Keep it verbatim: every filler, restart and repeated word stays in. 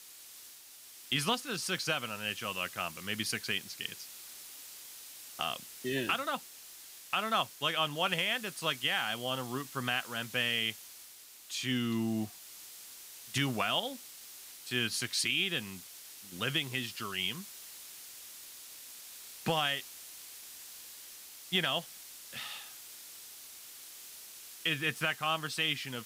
He's listed as six seven on N H L dot com, but maybe six eight in skates. Um, yeah. I don't know. I don't know. Like, on one hand, it's like, yeah, I want to root for Matt Rempe to do well, to succeed and living his dream. But, you know, it, it's that conversation of